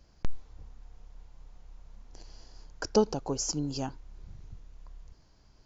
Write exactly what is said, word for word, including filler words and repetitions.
кто такой свинья